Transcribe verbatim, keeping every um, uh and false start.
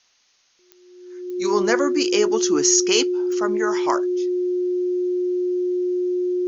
You will never be able to escape from your heart.